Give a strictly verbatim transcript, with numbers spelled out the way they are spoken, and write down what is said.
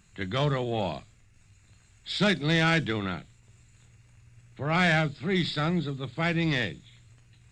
to go to war. Certainly I do not. For I have three sons of the fighting age.